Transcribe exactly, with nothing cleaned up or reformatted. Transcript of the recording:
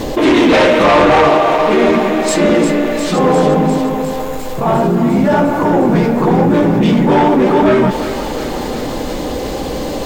Come, come, come, come, come.